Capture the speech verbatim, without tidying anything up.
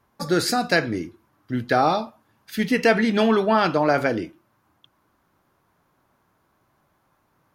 de Saint-Amé, plus tard, fut établie non loin dans la vallée.